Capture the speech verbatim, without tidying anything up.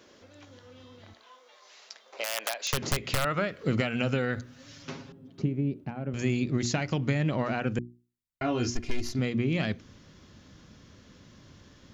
And that should take care of it. We've got another T V out of the recycle bin or out of the pile, as the case may be. I